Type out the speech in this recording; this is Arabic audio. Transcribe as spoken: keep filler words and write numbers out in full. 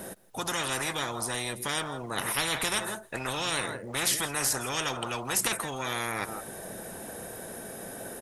قدرة غريبة او زي فاهم حاجة كده، ان هو بيشفي الناس، اللي هو لو لو مسكك هو